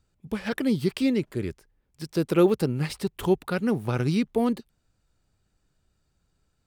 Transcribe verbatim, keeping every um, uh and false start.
بہٕ ہیٚکہٕ نہٕ یقینٕی کٔرتھ ز ژےٚ ترٛٲوتھ نستہ تھوپ کرنہٕ ورٲیی پۄند۔